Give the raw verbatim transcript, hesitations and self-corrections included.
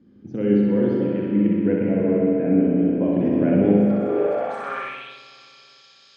So your scores, like if we could rip another one, end them with fucking incredible.